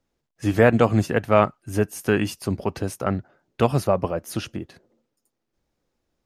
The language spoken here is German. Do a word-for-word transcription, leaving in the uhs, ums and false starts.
Sie werden doch nicht etwa, setzte ich zum Protest an, doch es war bereits zu spät.